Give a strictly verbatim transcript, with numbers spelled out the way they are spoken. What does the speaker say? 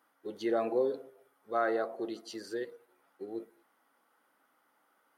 ugira ngo bayakurikize ubutegetsi